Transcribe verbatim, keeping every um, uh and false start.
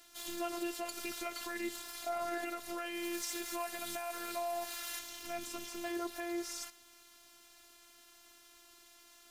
None of this has to be so pretty. How you're gonna braise, it's not gonna matter at all. Then some tomato paste.